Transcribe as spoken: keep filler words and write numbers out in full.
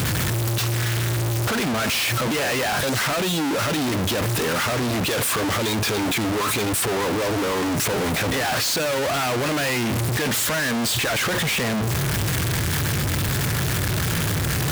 Pretty much. Okay. Yeah, yeah. And how do you how do you get there? How do you get from Huntington to working for a well-known folding company? Yeah. So uh, one of my good friends, Josh Wickersham,